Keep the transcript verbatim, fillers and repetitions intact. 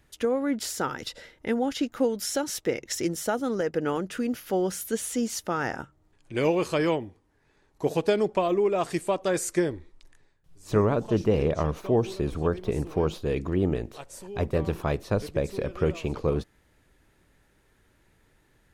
storage site and what he called suspects in southern Lebanon to enforce the ceasefire. Throughout the day, our forces worked to enforce the agreement, identified suspects approaching close